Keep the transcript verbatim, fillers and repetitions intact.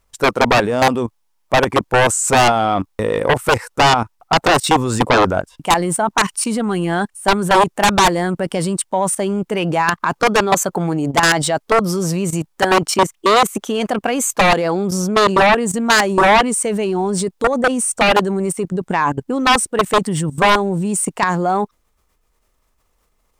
está trabalhando para que possa é, ofertar atrativos de qualidade. Carlinhos, a partir de amanhã, estamos aí trabalhando para que a gente possa entregar a toda a nossa comunidade, a todos os visitantes, esse que entra para a história, um dos melhores e maiores réveillons de toda a história do município do Prado. E o nosso prefeito Gilvão, o vice Carlão,